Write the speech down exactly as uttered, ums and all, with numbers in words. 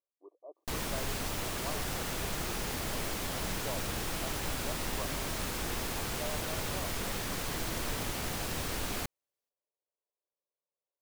with expert guidance and life